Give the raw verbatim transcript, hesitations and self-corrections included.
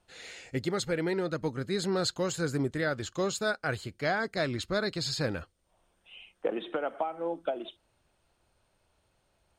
Εκεί μας περιμένει ο ανταποκριτής μας Κώστας Δημητριάδης. Κώστα, αρχικά καλησπέρα και σε σένα. Καλησπέρα Πάνο, καλησπέρα.